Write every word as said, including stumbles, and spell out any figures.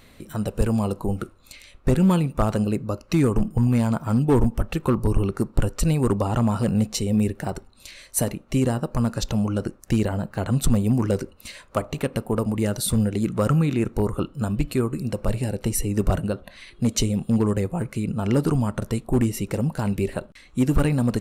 அந்த பெருமாளுக்கு உண்டு. பெருமாளின் பாதங்களை பக்தியோடும் உண்மையான அன்போடும் பற்றிக்கொள்பவர்களுக்கு பிரச்சனை ஒரு பாரமாக நிச்சயம் இருக்காது. சரி, தீராத பண கஷ்டம் உள்ளது, தீரான கடன் சுமையும் உள்ளது. வட்டி கட்டக்கூட முடியாத சூழ்நிலையில் வறுமையில் இருப்பவர்கள் நம்பிக்கையோடு இந்த பரிகாரத்தை செய்து பாருங்கள். நிச்சயம் உங்களுடைய வாழ்க்கையில் நல்லதொரு மாற்றத்தை கூடிய சீக்கிரம் காண்பீர்கள். இதுவரை நமது